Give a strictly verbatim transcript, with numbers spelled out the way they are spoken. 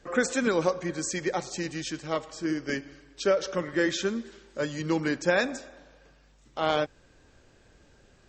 Christian, it will help you to see the attitude you should have to the church congregation uh, you normally attend. And